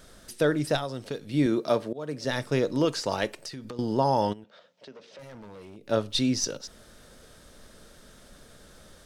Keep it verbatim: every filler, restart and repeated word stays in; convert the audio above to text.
thirty thousand foot view of what exactly it looks like to belong to the family of Jesus.